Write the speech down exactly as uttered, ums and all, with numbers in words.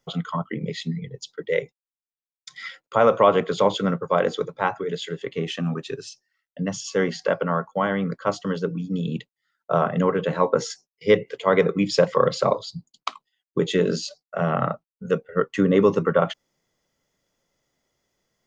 thousand concrete masonry units per day. The pilot project is also going to provide us with a pathway to certification, which is a necessary step in our acquiring the customers that we need uh, in order to help us hit the target that we've set for ourselves, which is uh, the to enable the production